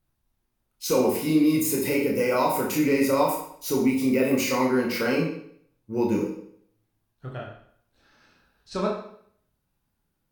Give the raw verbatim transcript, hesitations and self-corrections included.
So if he needs to take a day off or two days off so we can get him stronger and train, we'll do it. Okay. So let,